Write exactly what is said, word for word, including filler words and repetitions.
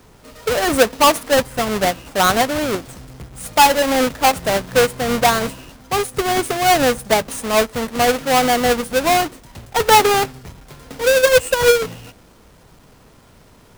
Here is a postcard from the Planet Weed. Spider-Man co-star Kirsten Dunst wants to raise awareness that smoking marijuana makes the world a better, what did I say?